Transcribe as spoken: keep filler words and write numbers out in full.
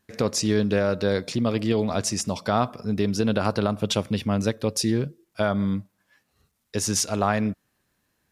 Sektorzielen der, der Klimaregierung, als sie es noch gab. In dem Sinne, da hatte Landwirtschaft nicht mal ein Sektorziel. Ähm, es ist allein